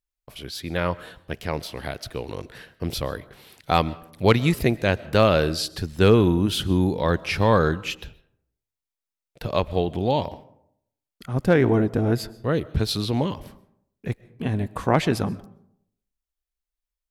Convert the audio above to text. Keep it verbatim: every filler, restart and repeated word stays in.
officers. See, now my counselor hat's going on. I'm sorry. Um, what do you think that does to those who are charged to uphold the law? I'll tell you what it does. Right, pisses them off. It, and it crushes them.